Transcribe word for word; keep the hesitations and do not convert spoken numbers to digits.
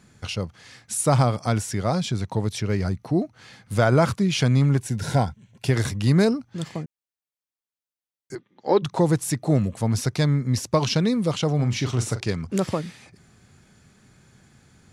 עכשיו, סהר על סירה, שזה קובץ שירי הייקו, והלכתי שנים לצדך, כרך ג' נכון. עוד קובץ סיכום, הוא כבר מסכם מספר שנים, ועכשיו הוא ממשיך לסכם. נכון.